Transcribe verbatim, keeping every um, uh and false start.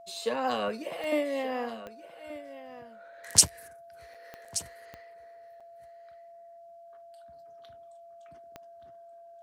Show, yeah, yeah.